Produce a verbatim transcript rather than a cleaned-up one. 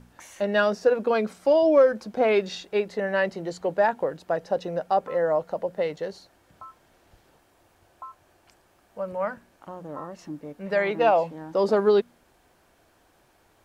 And now instead of going forward to page eighteen or nineteen, just go backwards by touching the up arrow a couple pages. One more. Oh, there are some big patterns. There you go. Yeah. Those are really